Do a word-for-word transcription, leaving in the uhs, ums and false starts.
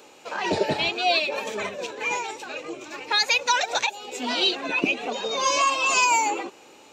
Nè nè. Con sẽ tối tuổi chị.